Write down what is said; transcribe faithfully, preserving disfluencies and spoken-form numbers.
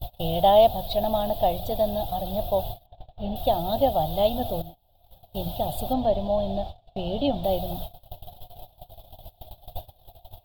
കേടായ ഭക്ഷണമാണ് കഴിച്ചതെന്ന് അറിഞ്ഞപ്പോൾ എനിക്ക് ആകെ വല്ലായ്മ തോന്നി. എനിക്ക് അസുഖം വരുമോ എന്ന് പേടിയുണ്ടായിരുന്നു.